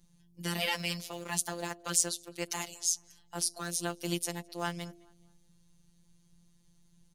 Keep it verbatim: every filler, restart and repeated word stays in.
Darrerament fou restaurat pels seus propietaris, els quals la utilitzen actualment.